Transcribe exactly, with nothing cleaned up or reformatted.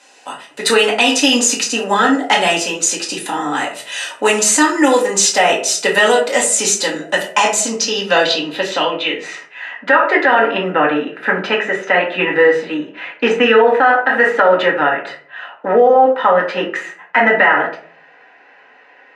between eighteen sixty-one and eighteen sixty-five, when some northern states developed a system of absentee voting for soldiers. Doctor Don Inbody from Texas State University is the author of The Soldier Vote: War, Politics and the Ballot.